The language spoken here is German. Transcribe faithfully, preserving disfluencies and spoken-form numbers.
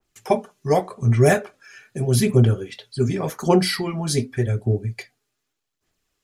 Pop, Rock und Rap im Musikunterricht sowie auf Grundschul-Musikpädagogik.